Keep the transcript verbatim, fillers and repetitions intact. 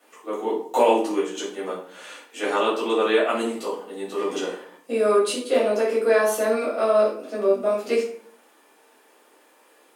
jako kolautuješ, řekněme, že hele, tohle tady je a není to, není to dobře. Jo, určitě, no tak jako já jsem, uh, nebo mám v těch